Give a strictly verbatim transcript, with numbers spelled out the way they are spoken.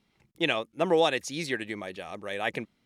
you know, number one, it's easier to do my job, right? I can